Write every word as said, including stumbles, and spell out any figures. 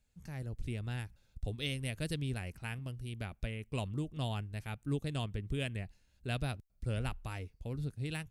ร่างกายเราเพลียมากผมเองเนี่ยก็จะมีหลายครั้งบางทีแบบไปกล่อมลูกนอนนะครับลูกให้นอนเป็นเพื่อนเนี่ยแล้วแบบเผลอหลับไปเพราะรู้สึกให้ร่าง